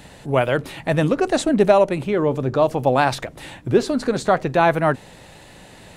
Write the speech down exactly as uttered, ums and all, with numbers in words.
weather. And then look at this one developing here over the Gulf of Alaska. This one's going to start to dive in our